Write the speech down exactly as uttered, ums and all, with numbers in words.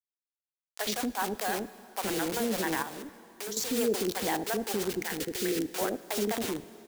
Això fa que, com a norma general, no sigui aconsellable publicar document Word a Internet.